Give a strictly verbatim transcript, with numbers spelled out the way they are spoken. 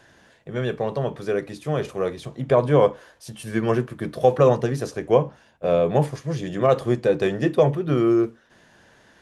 Et même il y a pas longtemps, on m'a posé la question, et je trouve la question hyper dure. Si tu devais manger plus que trois plats dans ta vie, ça serait quoi? Euh, moi, franchement, j'ai eu du mal à trouver. T'as, t'as une idée, toi, un peu de.